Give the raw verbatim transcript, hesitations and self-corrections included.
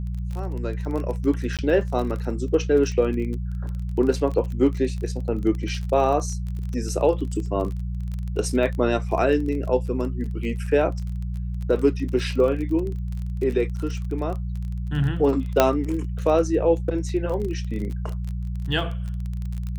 fahren und dann kann man auch wirklich schnell fahren, man kann super schnell beschleunigen und es macht auch wirklich, es macht dann wirklich Spaß, dieses Auto zu fahren. Das merkt man ja vor allen Dingen auch, wenn man Hybrid fährt. Da wird die Beschleunigung elektrisch gemacht mhm. und dann quasi auf Benziner umgestiegen. Ja.